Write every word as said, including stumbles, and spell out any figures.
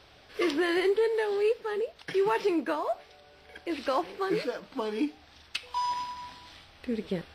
Is the Nintendo Wii funny? You watching golf? Is golf funny? Is that funny? Do it again.